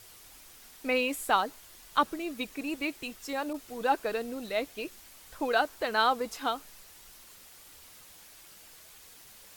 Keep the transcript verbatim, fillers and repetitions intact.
ਮੈਂ ਇਸ ਸਾਲ ਆਪਣੀ ਵਿਕਰੀ ਦੇ ਟੀਚਿਆਂ ਨੂੰ ਪੂਰਾ ਕਰਨ ਨੂੰ ਲੈ ਕੇ ਥੋੜ੍ਹਾ ਤਣਾਅ ਵਿੱਚ ਹਾਂ।